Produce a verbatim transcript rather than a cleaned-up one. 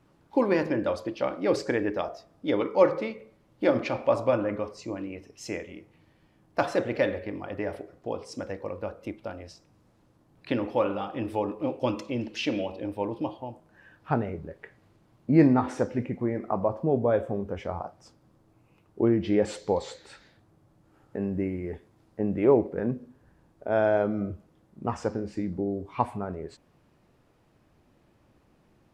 Kull wieħed minn dawn spiċċa jew skreditat, jew il-qorti, jew mċappas b'allegazzjonijiet serji. Taħseb li kellek imma idea fuq il-pols meta jkollok dat tip ta' nies kienu kollha kont int b'xi mod involut magħhom? Ħanejdlek. Jien naħseb li kieku jinqabad mobile phone ta' xi ħadd u jiġi espost in the in the open, um, naħseb insibu ħafna nies.